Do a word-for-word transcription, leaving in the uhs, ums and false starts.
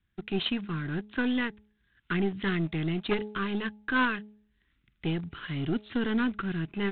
केशी वाडत चल्ल्यात आनी जाणटेल्यांचेर आयला काळ. ते भायरूच सरनात घरांतल्यान.